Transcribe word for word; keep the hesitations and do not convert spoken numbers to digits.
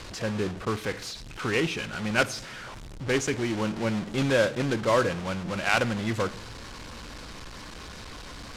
intended perfect creation. I mean, that's basically when, when in the in the garden, when, when Adam and Eve are